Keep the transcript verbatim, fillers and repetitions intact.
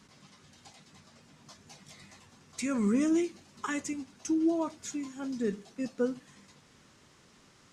Dear really? I think two or three hundred people